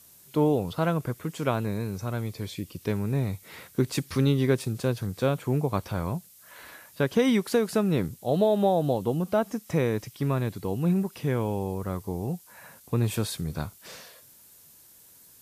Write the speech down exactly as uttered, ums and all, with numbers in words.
또 사랑을 베풀 줄 아는 사람이 될 수 있기 때문에 그 집 분위기가 진짜 진짜 좋은 것 같아요. 자, 케이 육사육삼 님, 어머어머어머 너무 따뜻해, 듣기만 해도 너무 행복해요 라고 보내주셨습니다.